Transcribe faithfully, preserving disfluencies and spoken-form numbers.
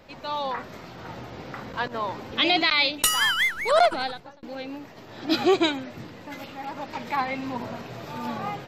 Ito. Ano? Ano, Day? Woo! Bahala ka sa buhay mo. Bakit na ako pagkain mo?